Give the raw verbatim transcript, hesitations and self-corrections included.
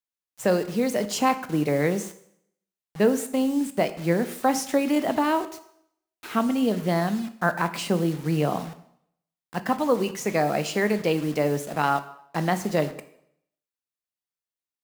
So here's a check, leaders. Those things that you're frustrated about, how many of them are actually real? A couple of weeks ago, I shared a daily dose about a message I